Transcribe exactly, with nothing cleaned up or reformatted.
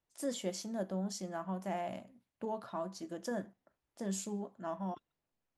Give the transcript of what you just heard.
自学新的东西，然后再多考几个证证书，然后。